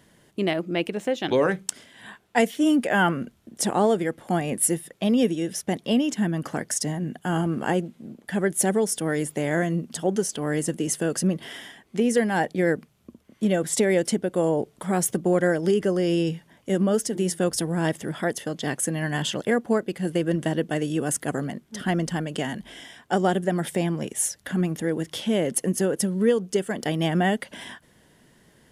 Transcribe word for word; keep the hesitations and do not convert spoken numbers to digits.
you know, make a decision. Lori? I think um, to all of your points, if any of you have spent any time in Clarkston, um, I covered several stories there and told the stories of these folks. I mean, these are not your, you know, stereotypical cross the border illegally. You know, most of these folks arrive through Hartsfield-Jackson International Airport because they've been vetted by the U S government time and time again. A lot of them are families coming through with kids. And so it's a real different dynamic.